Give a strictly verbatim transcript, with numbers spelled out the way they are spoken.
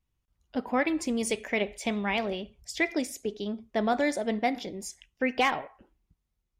According to music critic Tim Riley, strictly speaking, the mothers of inventions freak out.